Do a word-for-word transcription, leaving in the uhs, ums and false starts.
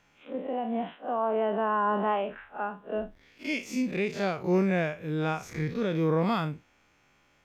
la mia storia da, da expat. E si intreccia con la scrittura di un romanzo